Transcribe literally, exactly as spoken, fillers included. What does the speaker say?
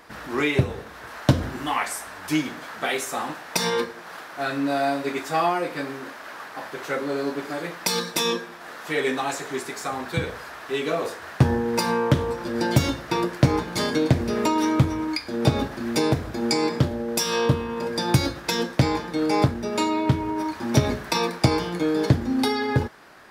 real nice deep bass sound. And uh, the guitar, you can up the treble a little bit maybe. Fairly nice acoustic sound too. Here he goes.